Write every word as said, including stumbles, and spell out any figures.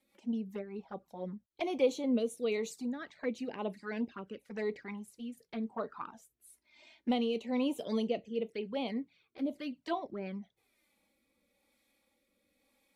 can be very helpful. In addition, most lawyers do not charge you out of your own pocket for their attorney's fees and court costs. Many attorneys only get paid if they win, and if they don't win,